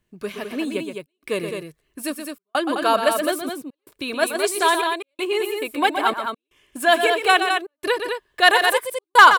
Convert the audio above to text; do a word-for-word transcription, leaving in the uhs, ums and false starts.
بہٕ ہیٚکہٕ نہٕ یقین کٔرتھ ز فٹ بال مقابلس منٛز ٹیمس نش سانہ ہنٛز حکمت عملی ظٲہر کرنہٕ خٲطرٕ کرکھ ژٕ کیٛاہ۔